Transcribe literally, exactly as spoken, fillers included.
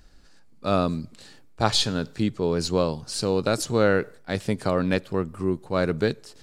um, passionate people as well. So that's where I think our network grew quite a bit.